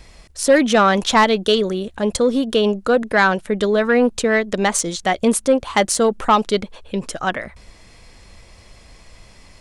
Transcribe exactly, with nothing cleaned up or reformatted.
Sir John chatted gaily until he gained good ground for delivering to her the message that instinct had so prompted him to utter.